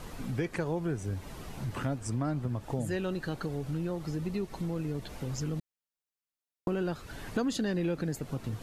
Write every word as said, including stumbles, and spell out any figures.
די קרוב לזה, מבחינת זמן ומקום. זה לא נקרא קרוב. ניו יורק זה בדיוק כמו להיות פה. זה לא... לא משנה, אני לא אכנס לפרטים.